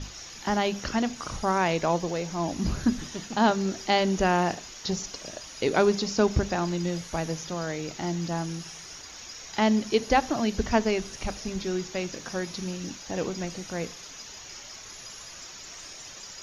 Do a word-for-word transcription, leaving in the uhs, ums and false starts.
and I kind of cried all the way home. um, and uh, just, it, I was just so profoundly moved by the story. And um, and it definitely, because I had kept seeing Julie's face, it occurred to me that it would make a great